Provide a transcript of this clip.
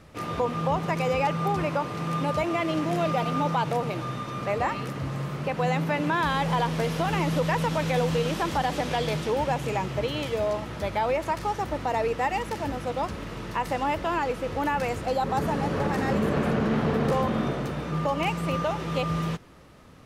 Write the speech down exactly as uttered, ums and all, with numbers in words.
composta que llegue al público no tenga ningún organismo patógeno, ¿verdad? Que pueda enfermar a las personas en su casa porque lo utilizan para sembrar lechuga, cilantrillo, recao y esas cosas. Pues para evitar eso, pues nosotros hacemos estos análisis. Una vez ella pasa nuestros análisis con, con éxito, que